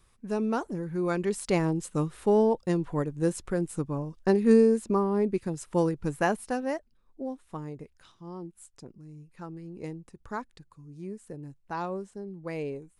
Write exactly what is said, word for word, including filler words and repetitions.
The mother who understands the full import of this principle and whose mind becomes fully possessed of it will find it constantly coming into practical use in a thousand ways.